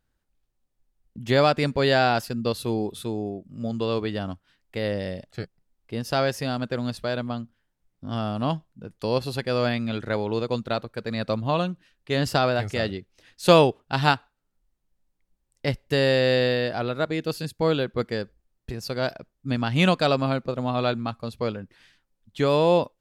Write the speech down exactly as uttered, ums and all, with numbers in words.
lleva tiempo ya haciendo su, su mundo de villanos. Que sí. quién sabe si va a meter un Spider-Man. Uh, no, todo eso se quedó en el revolú de contratos que tenía Tom Holland. Quién sabe de aquí a allí. So, ajá. Este, hablar rapidito sin spoiler, porque pienso que, me imagino que a lo mejor podremos hablar más con spoiler. Yo